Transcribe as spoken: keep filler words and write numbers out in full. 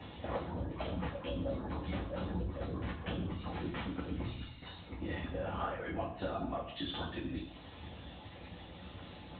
Yeah, hi everyone. Um, I was just wondering.